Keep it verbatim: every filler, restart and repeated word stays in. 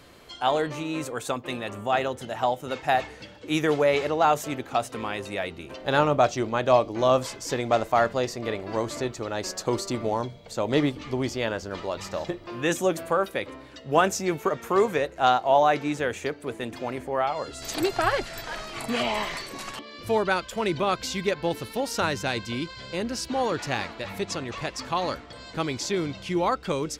allergies or something that's vital to the health of the pet. Either way, it allows you to customize the I D. And I don't know about you, my dog loves sitting by the fireplace and getting roasted to a nice toasty warm. So maybe Louisiana's in her blood still. This looks perfect. Once you approve it, uh, all I Ds are shipped within twenty-four hours. twenty-five. Yeah. For about twenty bucks, you get both a full-size I D and a smaller tag that fits on your pet's collar. Coming soon, Q R codes